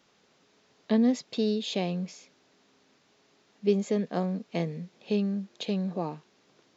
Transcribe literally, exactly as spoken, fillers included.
Ernest P Shanks Vincent Ng and Heng Cheng Hwa